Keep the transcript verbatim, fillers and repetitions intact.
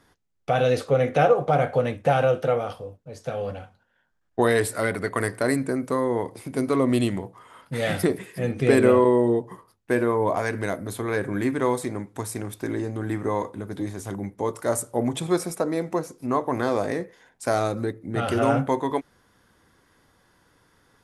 ¿Para desconectar o para conectar al trabajo a esta hora? Pues, a ver, de conectar intento, intento lo mínimo. Ya, entiendo. Pero, pero, a ver, mira, me suelo leer un libro, si no, pues si no estoy leyendo un libro, lo que tú dices, algún podcast, o muchas veces también, pues no hago nada, ¿eh? O sea, me, me quedo un Ajá. poco como